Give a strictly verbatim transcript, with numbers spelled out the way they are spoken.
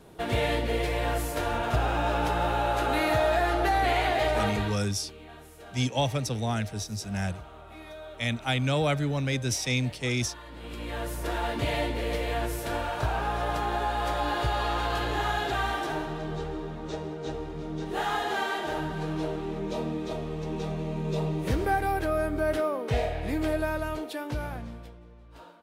And he was the offensive line for Cincinnati. And I know everyone made the same case.